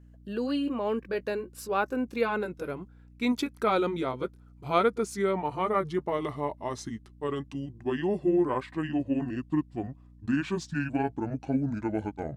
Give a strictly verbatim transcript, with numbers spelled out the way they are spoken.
Louis Mountbatten स्वातन्त्र्यानन्तरं किञ्चित्कालं यावत् भारतस्य महाराज्यपालः आसीत्, परन्तु द्वयोः राष्ट्रयोः नेतृत्वं देशस्यैव प्रमुखौ निरवहताम्।